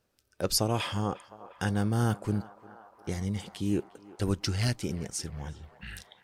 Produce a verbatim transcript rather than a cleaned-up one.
بصراحة أنا ما كنت يعني نحكي توجهاتي إني أصير معلم.